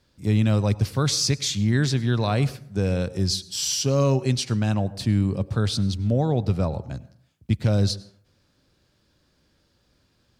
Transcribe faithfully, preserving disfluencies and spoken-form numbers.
You know, like the first six years of your life the is so instrumental to a person's moral development, because